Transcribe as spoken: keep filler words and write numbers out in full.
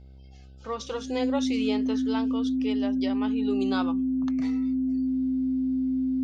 rostros negros y dientes blancos que las llamas iluminaban.